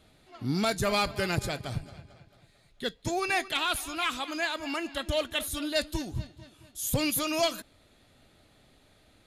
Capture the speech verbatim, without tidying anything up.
मैं जवाब देना चाहता हूं कि तूने कहा सुना हमने, अब मन टटोल कर सुन ले तू। सुन सुन वो